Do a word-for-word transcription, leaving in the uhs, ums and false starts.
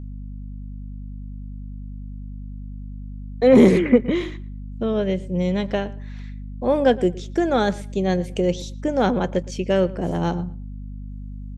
うんそうですね。なんか音楽聴くのは好きなんですけど、弾くのはまた違うから、